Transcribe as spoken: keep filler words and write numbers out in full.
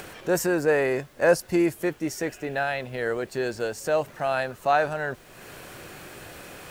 This is a S P fifty sixty-nine here, which is a self-prime five hundred